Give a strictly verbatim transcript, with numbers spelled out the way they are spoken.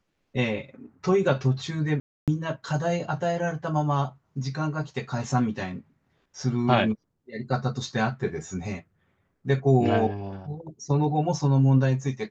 えー、問いが途中でみんな課題与えられたまま時間が来て解散みたいにするやり方としてあってですね。で、こう、その後もその問題について